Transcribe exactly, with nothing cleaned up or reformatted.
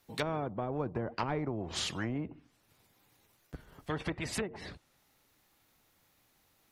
God by what? Their idols. Read. Verse fifty-six.